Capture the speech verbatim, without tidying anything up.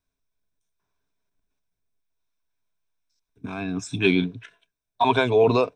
Aynen sıcak geliyor. Ama kanka orada